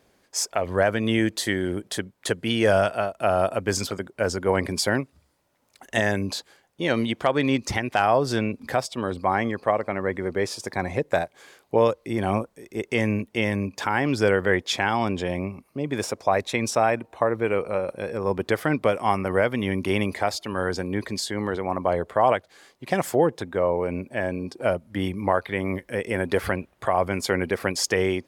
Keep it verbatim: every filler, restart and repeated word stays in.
of revenue to to to be a a, a business with a, as a going concern, and you know you probably need ten thousand customers buying your product on a regular basis to kind of hit that. Well, you know, in in times that are very challenging, maybe the supply chain side part of it a, a, a little bit different, but on the revenue and gaining customers and new consumers that want to buy your product, you can't afford to go and and uh, be marketing in a different province or in a different state